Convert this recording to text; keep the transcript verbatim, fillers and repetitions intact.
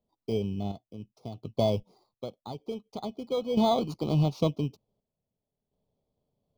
in uh, in Tampa Bay. But I think I think O J Howard is going to have something to